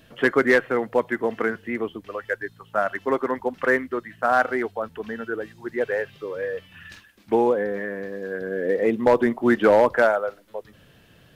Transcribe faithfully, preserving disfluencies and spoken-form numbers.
cerco di essere un po' più comprensivo su quello che ha detto Sarri. Quello che non comprendo di Sarri, o quantomeno della Juve di adesso, è, boh, è, è il modo in cui gioca, il modo in